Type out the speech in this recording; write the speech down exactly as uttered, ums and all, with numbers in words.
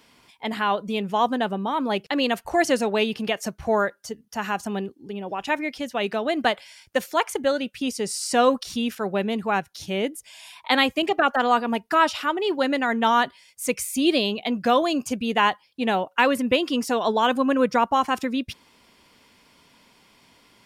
and how the involvement of a mom, like, I mean, of course, there's a way you can get support to, to have someone, you know, watch over your kids while you go in, but the flexibility piece is so key for women who have kids. And I think about that a lot. I'm like, gosh, how many women are not succeeding and going to be that, you know, I was in banking, so a lot of women would drop off after V P.